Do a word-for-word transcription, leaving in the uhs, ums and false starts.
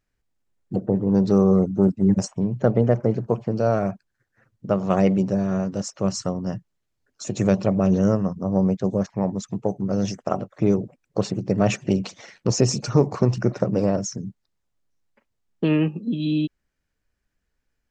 Dependendo do, do dia, assim, também depende um pouquinho da, da vibe da, da situação, né? Se eu estiver trabalhando, normalmente eu gosto de uma música um pouco mais agitada, porque eu consigo ter mais pique. Não sei se tu contigo também é assim. Sim,